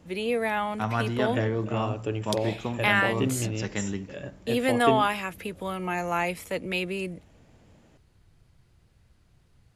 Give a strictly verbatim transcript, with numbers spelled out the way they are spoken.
Video around people, uh, and second link. Uh, even though I have people in my life that maybe